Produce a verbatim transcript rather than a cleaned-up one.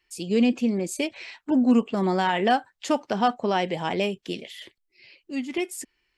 yönetilmesi bu gruplamalarla çok daha kolay bir hale gelir. Ücret